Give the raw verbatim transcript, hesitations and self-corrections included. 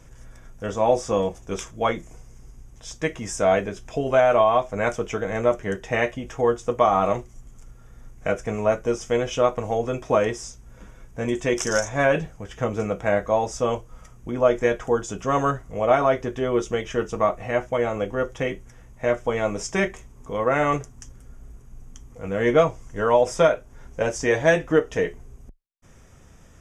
there's also this white sticky side. Let's pull that off, and that's what you're going to end up here, tacky towards the bottom. That's going to let this finish up and hold in place. Then you take your head, which comes in the pack also. We like that towards the drummer, and what I like to do is make sure it's about halfway on the grip tape, halfway on the stick, go around, and there you go. You're all set. That's the head grip tape.